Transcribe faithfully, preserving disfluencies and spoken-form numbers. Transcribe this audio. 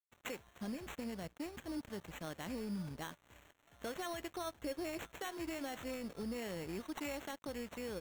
네, 저는 진행을 맡은 프로듀서 나혜은입니다. 러시아 월드컵 대회 십삼 일을 맞은 오늘 이 호주의 사커리즈